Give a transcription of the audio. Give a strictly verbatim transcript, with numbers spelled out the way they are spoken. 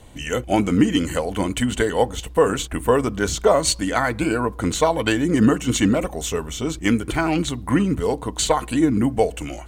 on the meeting held on Tuesday, August first, to further discuss the idea of consolidating emergency medical services in the towns of Greenville, Coxsackie, and New Baltimore.